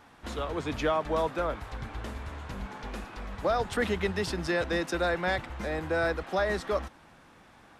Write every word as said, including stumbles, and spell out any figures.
So it was a job well done. Well, tricky conditions out there today, Mac, and uh, the players got